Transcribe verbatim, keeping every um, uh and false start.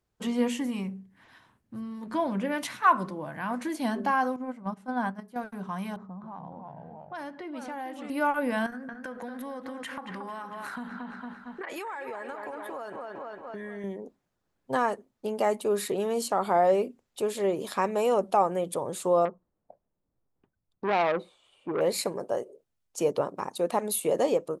这些事情，嗯，跟我们这边差不多。然后之前大家都说什么芬兰的教育行业很好，后来对比下来，这幼儿园的工作都差不多啊。那幼儿园的工作，嗯，那应该就是因为小孩儿就是还没有到那种说要学什么的阶段吧，就他们学的也不